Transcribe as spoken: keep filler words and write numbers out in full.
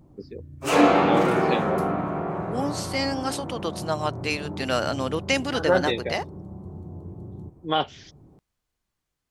ですよ。温泉が外とつながっているっていうのは、あの露天風呂ではなくて？まあ